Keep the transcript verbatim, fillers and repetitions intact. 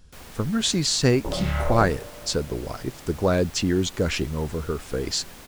"For mercy's sake, keep quiet," said the wife, the glad tears gushing over her face.